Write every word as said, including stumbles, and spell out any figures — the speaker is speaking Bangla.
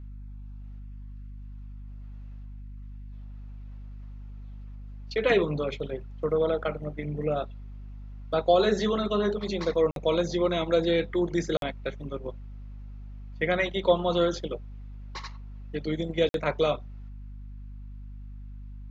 সেটাই বন্ধু, আসলে ছোটবেলার কাটানো দিনগুলা বা কলেজ জীবনের কথাই তুমি চিন্তা করো না, কলেজ জীবনে আমরা যে ট্যুর দিছিলাম একটা সুন্দরবন, সেখানে কি কম মজা হয়েছিল? যে দুই দিন গিয়ে যে থাকলাম।